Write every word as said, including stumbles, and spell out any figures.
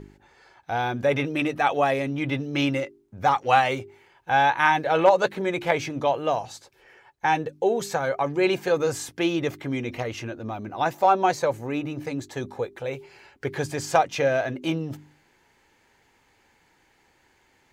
Um, they didn't mean it that way and you didn't mean it that way. Uh, and a lot of the communication got lost. And also, I really feel the speed of communication at the moment. I find myself reading things too quickly because there's such a, an in